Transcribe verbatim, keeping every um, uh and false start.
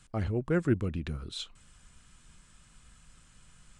I hope everybody does.